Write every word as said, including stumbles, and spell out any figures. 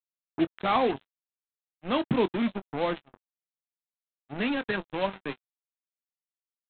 O caos não produz o cosmos, nem a desordem